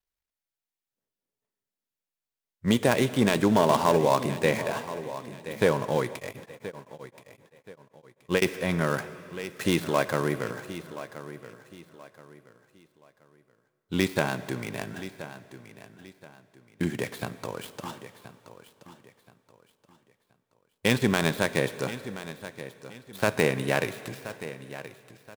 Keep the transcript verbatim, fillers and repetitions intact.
Mitä ikinä Jumala haluaakin tehdä, se on oikein. Leif Enger, Peace Like a River. Lisääntyminen. yhdeksäntoista. Ensimmäinen säkeistö. Säteen järistys.